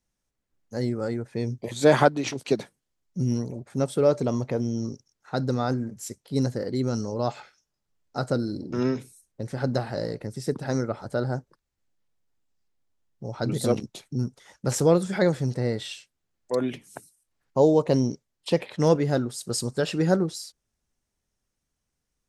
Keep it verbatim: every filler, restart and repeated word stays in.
ايوه ايوه فهمت. ازاي حد يشوف كده؟ مم، وفي نفس الوقت لما كان حد معاه السكينة تقريبا وراح قتل، امم. كان في حد ح... كان في ست حامل راح قتلها، وحد كان. بالظبط. مم. بس برضه في حاجة ما فهمتهاش. قول لي. هو كان شاكك ان هو بيهلوس بس ما طلعش بيهلوس.